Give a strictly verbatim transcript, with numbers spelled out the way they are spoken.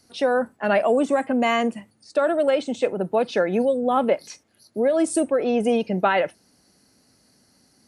butcher, and I always recommend start a relationship with a butcher. You will love it. Really super easy. You can buy it at